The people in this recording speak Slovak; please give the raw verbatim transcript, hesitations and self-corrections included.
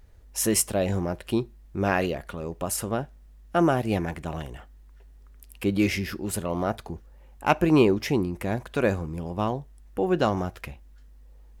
sestra jeho matky, Mária Kleopasova a Mária Magdaléna. Keď Ježiš uzrel matku a pri nej učeníka, ktorého miloval, povedal matke: